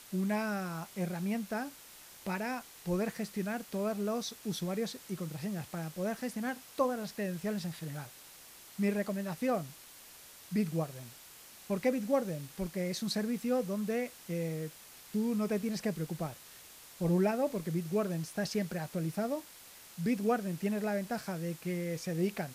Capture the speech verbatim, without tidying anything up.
una herramienta para poder gestionar todos los usuarios y contraseñas, para poder gestionar todas las credenciales en general. Mi recomendación, Bitwarden. ¿Por qué Bitwarden? Porque es un servicio donde eh, tú no te tienes que preocupar. Por un lado, porque Bitwarden está siempre actualizado. Bitwarden tiene la ventaja de que se dedican